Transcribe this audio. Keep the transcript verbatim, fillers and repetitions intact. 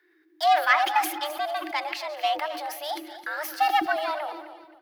ఈ wireless internet connection వేగం చూసి ఆశ్చర్యపోయాను.